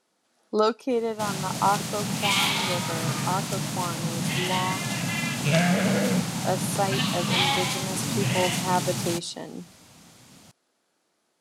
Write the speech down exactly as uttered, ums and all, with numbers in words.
Located on the Occoquan River, Occoquan was long a site of indigenous peoples' habitation.